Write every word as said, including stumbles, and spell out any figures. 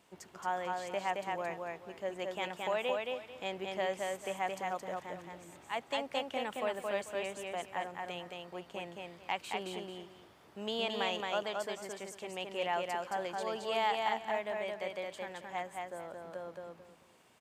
to college, college they have they to have work, work because, because they can't, they can't afford, afford it, and because, and because they have they to help, help their families. I think, I think they can afford the first years, years but I don't, I don't think we can, we can actually, actually me and my, my other two sisters, sisters can make it out to college. Well, yeah, I heard of it that they're trying to pass the, the, the